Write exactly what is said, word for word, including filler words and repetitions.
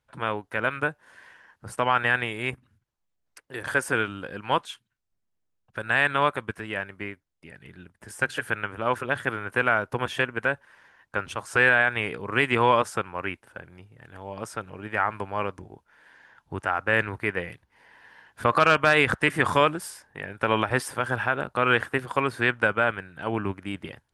والكلام ده. بس طبعا يعني ايه، خسر ال- الماتش. فالنهاية ان هو كان بت يعني بي يعني اللي بتستكشف ان في الاول وفي الاخر ان طلع توماس شيلبي ده كان شخصية يعني اوريدي هو اصلا مريض، فاهمني؟ يعني هو اصلا اوريدي عنده مرض و... وتعبان وكده يعني. فقرر بقى يختفي خالص، يعني انت لو لاحظت في اخر حلقة قرر يختفي خالص ويبدأ بقى من اول وجديد يعني.